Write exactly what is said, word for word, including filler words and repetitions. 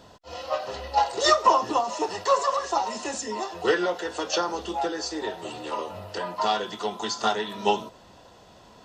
Un po', prof, cosa vuoi fare stasera? Quello che facciamo tutte le sere, mignolo. Tentare di conquistare il mondo.